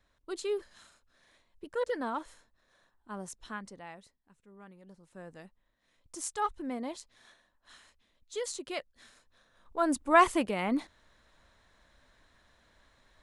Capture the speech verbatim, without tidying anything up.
Would you be good enough," Alice panted out, after running a little further, "to stop a minute, just to get one's breath again?"